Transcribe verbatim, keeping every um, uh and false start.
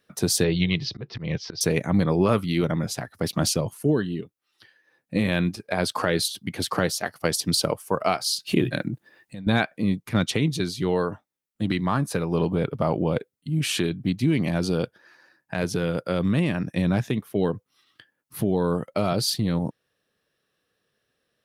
to say, you need to submit to me. It's to say, I'm going to love you and I'm going to sacrifice myself for you. And as Christ, because Christ sacrificed himself for us. Huge. And, and that kind of changes your maybe mindset a little bit about what you should be doing as a, as a, a man. And I think for, for us, you know,